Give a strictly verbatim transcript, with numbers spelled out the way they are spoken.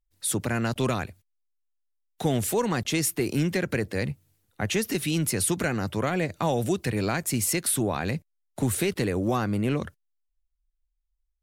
supranaturale. Conform acestei interpretări, aceste ființe supranaturale au avut relații sexuale cu fetele oamenilor